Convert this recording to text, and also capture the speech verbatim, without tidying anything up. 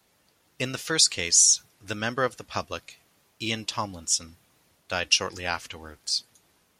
In the first case, the member of the public, Ian Tomlinson, died shortly afterwards.